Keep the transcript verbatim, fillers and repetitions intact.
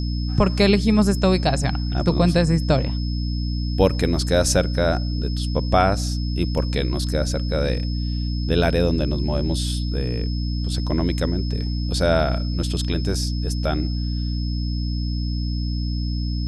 ¿Por qué elegimos esta ubicación? Ah, Tú pues cuenta esa historia. Porque nos queda cerca de tus papás y porque nos queda cerca de, del área donde nos movemos eh, pues económicamente. O sea, nuestros clientes están